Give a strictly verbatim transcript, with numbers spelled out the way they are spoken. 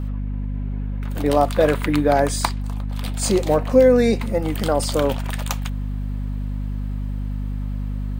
It'll be a lot better for you guys. See it more clearly, and you can also